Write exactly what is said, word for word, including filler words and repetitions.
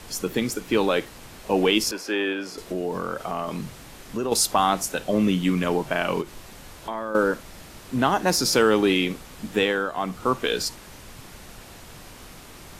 It's the things that feel like oases or um, little spots that only you know about are not necessarily there on purpose.